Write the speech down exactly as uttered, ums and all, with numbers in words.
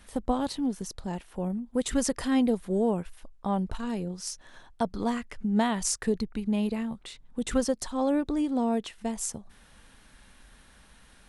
At the bottom of this platform, which was a kind of wharf on piles, a black mass could be made out, which was a tolerably large vessel.